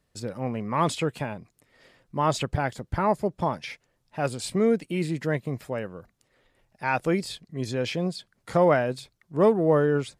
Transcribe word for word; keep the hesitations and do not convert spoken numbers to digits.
that only Monster can. Monster packs a powerful punch, has a smooth, easy drinking flavor. Athletes, musicians, co-eds, road warriors,